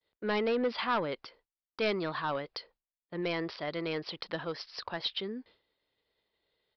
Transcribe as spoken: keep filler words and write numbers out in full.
My name is Howitt, Daniel Howitt, the man said in answer to the host's question.